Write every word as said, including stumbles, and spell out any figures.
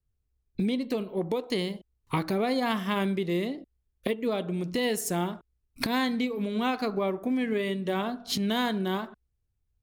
Milton Obote akaba yahambire Edward Mutesa kandi omu mwaka gwa rukumi rwenda kinaana